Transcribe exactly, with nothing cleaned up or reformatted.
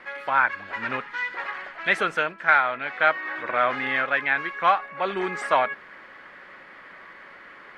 ฟาดเหมือนมนุษย์ในส่วนเสริมข่าวนะครับเรามีรายงานวิเคราะห์บอลลูนสอด